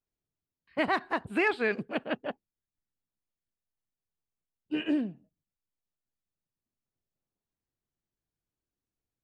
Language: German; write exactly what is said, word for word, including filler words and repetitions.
Sehr schön.